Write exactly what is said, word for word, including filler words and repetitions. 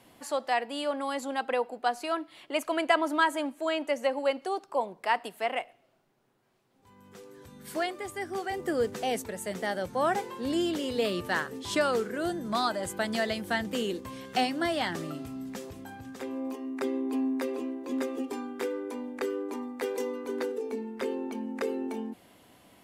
Embarazo tardío no es una preocupación. Les comentamos más en Fuentes de Juventud con Katy Ferrer. Fuentes de Juventud es presentado por Lili Leiva, Showroom Moda Española Infantil en Miami.